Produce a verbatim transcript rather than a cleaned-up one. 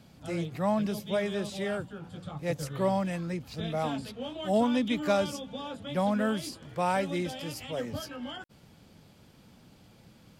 The drone display this year, it's grown in leaps and bounds, only because donors buy these displays.